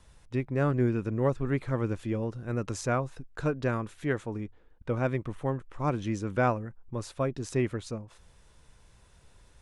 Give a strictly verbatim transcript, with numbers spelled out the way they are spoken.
Dick now knew that the North would recover the field, and that the South, cut down fearfully, though having performed prodigies of valor, must fight to save herself.